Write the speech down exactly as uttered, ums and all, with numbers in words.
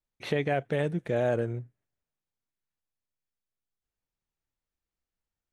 Chegar perto do cara, né?